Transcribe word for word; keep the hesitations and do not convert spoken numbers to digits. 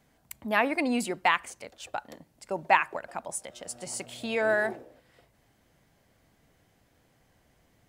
Now you're going to use your back stitch button to go backward a couple stitches to secure